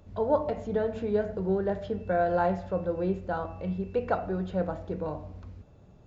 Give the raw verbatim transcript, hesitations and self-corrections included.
a work accident three years ago left him paralysed from the waist down and he picked up wheelchair basketball